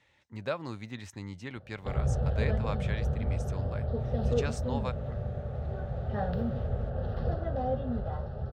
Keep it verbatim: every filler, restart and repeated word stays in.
Недавно увиделись на неделю первый раз, а до этого общались три месяца онлайн. Сейчас снова...